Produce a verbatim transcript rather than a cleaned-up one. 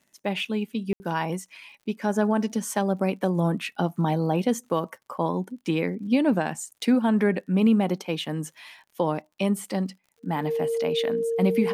especially for you guys, because I wanted to celebrate the launch of my latest book called Dear Universe, two hundred mini meditations for instant manifestations. And if you